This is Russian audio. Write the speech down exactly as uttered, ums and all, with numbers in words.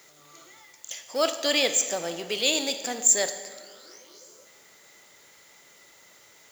Хор турецкого. Юбилейный концерт.